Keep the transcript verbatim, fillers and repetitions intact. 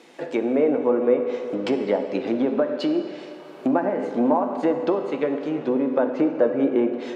के main whole में गिर जाती है। ये बच्ची महज मौत से दो सेकंड की दूरी पर थी, तभी एक